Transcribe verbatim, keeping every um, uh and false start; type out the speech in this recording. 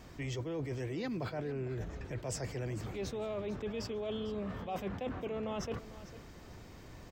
Y yo creo que deberían bajar el, el pasaje de la micro. Que suba veinte pesos igual va a afectar, pero no va a ser...